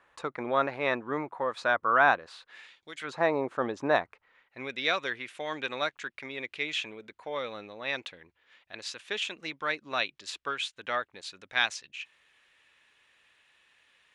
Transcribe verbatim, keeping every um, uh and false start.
took in one hand Ruhmkorff's apparatus, which was hanging from his neck, and with the other he formed an electric communication with the coil and the lantern, and a sufficiently bright light dispersed the darkness of the passage.